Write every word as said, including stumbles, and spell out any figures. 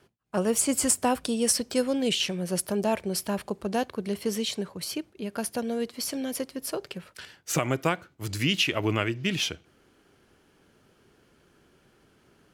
Але всі ці ставки є суттєво нижчими за стандартну ставку податку для фізичних осіб, яка становить вісімнадцять відсотків. Саме так, вдвічі або навіть більше.